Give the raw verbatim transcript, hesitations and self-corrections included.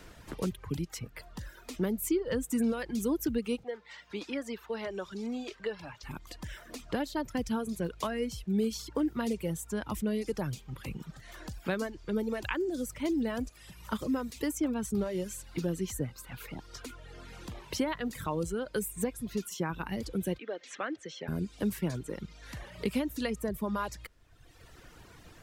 und Politik. Mein Ziel ist, diesen Leuten so zu begegnen, wie ihr sie vorher noch nie gehört habt. Deutschland dreitausend soll euch, mich und meine Gäste auf neue Gedanken bringen. Weil man, wenn man jemand anderes kennenlernt, auch immer ein bisschen was Neues über sich selbst erfährt. Pierre M. Krause ist sechsundvierzig Jahre alt und seit über zwanzig Jahren im Fernsehen. Ihr kennt vielleicht sein Format